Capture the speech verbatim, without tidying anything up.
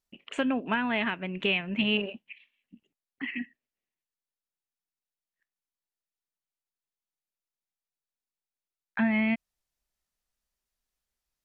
สนุกมากเลยค่ะ เป็นเกมที่ อา